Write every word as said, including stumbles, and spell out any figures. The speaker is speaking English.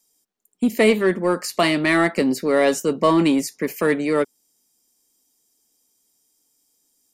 He favored works by Americans, whereas the Bonis preferred European.